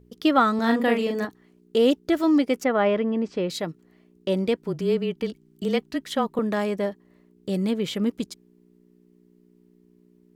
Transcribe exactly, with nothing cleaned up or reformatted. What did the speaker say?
ക്ക് വാങ്ങാൻ കഴിയുന്ന ഏറ്റവും മികച്ച വയറിംഗിന് ശേഷം എൻറെ പുതിയ വീട്ടിൽ ഇലക്ട്രിക് ഷോക്ക് ഉണ്ടായത് എന്നെ വിഷമിപ്പിച്ചു.